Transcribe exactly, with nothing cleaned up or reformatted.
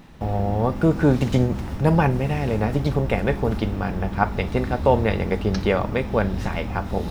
อ๋อก็คือจริงๆน้ำมันไม่ได้เลยนะจริงๆคนแก่ไม่ควรกินมันนะครับอย่างเช่นข้าวต้มเนี่ยอย่างกระเทียมเจียวไม่ควรใส่ครับผม